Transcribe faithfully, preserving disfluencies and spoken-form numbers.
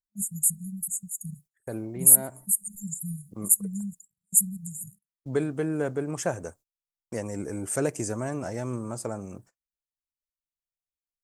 خلينا بال بال بالمشاهدة، يعني الفلكي زمان أيام مثلا